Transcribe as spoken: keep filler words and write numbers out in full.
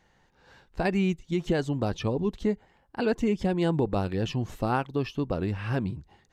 فرید یکی از اون بچه ها بود که البته یک کمی هم با بقیهشون فرق داشت و برای همین